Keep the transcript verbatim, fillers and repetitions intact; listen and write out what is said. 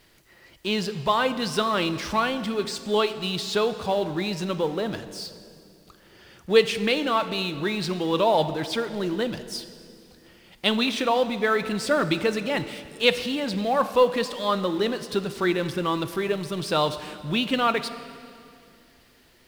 is by design trying to exploit these so-called reasonable limits, which may not be reasonable at all, but they're certainly limits. And we should all be very concerned because, again, if he is more focused on the limits to the freedoms than on the freedoms themselves, we cannot expect